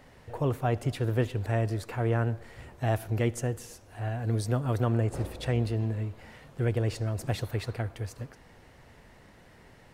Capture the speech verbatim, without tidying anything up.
Qualified teacher of the visually impaired was Carrie-Anne uh, from Gateshead, uh, and was not, I was nominated for changing the, the regulation around special facial characteristics.